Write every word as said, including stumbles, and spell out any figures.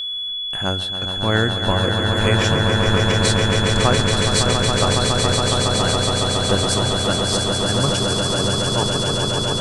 has acquired modification